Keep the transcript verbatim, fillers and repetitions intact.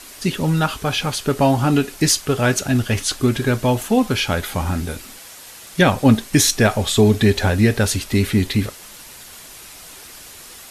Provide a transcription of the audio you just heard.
sich um Nachbarschaftsbebauung handelt, ist bereits ein rechtsgültiger Bauvorbescheid vorhanden. Ja, und ist der auch so detailliert, dass ich definitiv